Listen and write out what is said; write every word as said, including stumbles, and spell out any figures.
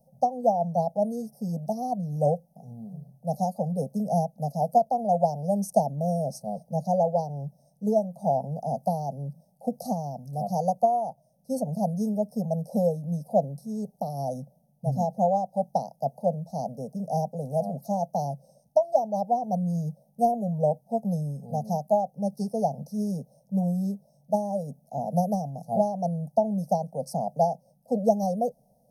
ต้องยอมรับว่านี่คือด้านลบนะคะของเดทติ้งแอปนะคะก็ต้องระวังเรื่องสแกมเมอร์นะคะระวังเรื่องของเอ่อการคุกคามนะคะแล้วก็ที่สำคัญยิ่งก็คือมันเคยมีคนที่ตายนะคะเพราะว่าพบปะกับคนผ่านเดทติ้งแอปอะไรเงี้ยถูกฆ่าตายต้องยอมรับว่ามันมีแง่มุมลบพวกนี้นะคะก็เมื่อกี้ก็อย่างที่นุ้ยได้แนะนำว่ามันต้องมีการตรวจสอบและคุณยังไงไม่